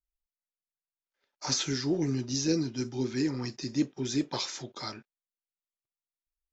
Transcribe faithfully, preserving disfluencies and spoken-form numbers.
À ce jour, une dizaine de brevets ont été déposés par Focal.